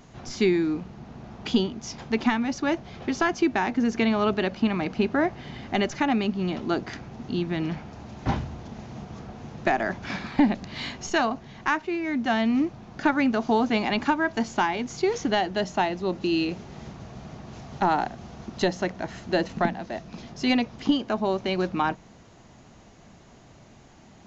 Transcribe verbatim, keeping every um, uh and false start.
to paint the canvas with. It's not too bad because it's getting a little bit of paint on my paper and it's kind of making it look even better. So after you're done covering the whole thing, and I cover up the sides too so that the sides will be uh, just like the, the front of it. So you're going to paint the whole thing with Mod